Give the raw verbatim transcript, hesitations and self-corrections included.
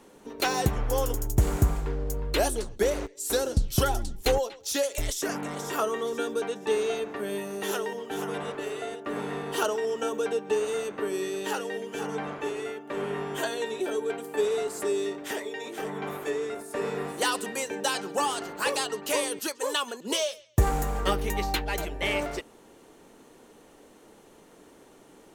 How you want them? That's a bet, set a trap for a check. I don't know nothing but the dead bread. I don't know nothing but the dead bread. I don't want nothing but the dead bread. I don't want nothing but the dead bread. I ain't even heard what the feds said. I ain't even heard what the feds said. Y'all too busy dodging Roger. I got no cash dripping on my neck. I'm kicking shit like gymnastics.